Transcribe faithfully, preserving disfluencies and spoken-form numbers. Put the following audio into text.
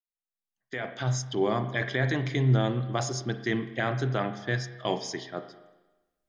Der Pastor erklärt den Kindern, was es mit dem Erntedankfest auf sich hat.